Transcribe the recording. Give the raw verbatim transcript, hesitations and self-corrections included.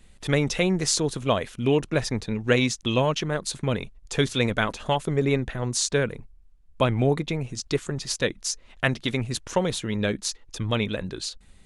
To maintain this sort of life, Lord Blessington raised large amounts of money, totalling about half a million pounds sterling, by mortgaging his different estates and giving his promissory notes to moneylenders.